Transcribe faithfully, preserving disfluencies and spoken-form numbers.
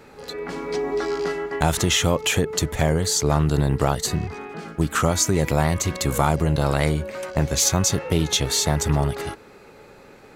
After a short trip to Paris, London and Brighton, we crossed the Atlantic to vibrant L A and the sunset beach of Santa Monica.